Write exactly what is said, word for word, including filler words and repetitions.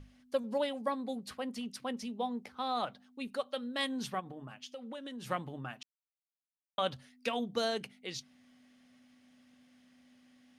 The Royal Rumble twenty twenty-one card. We've got the men's Rumble match, the women's Rumble match. Goldberg is